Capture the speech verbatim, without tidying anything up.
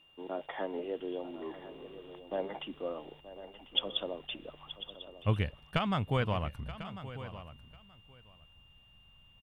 ငါခံနေရတော့ရောမလို့နိုင်မထိတော့ဘူး၆ချက်လောက်ထိတာပါဟုတ်ကဲ့ကားမှန်ကွဲသွားလားခင်ဗျာကားမှန်ကွဲသွားလား